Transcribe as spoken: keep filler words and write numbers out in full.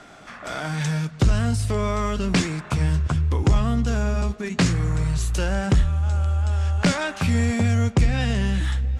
I had plans for the weekend, but wound up with you instead. Back here again,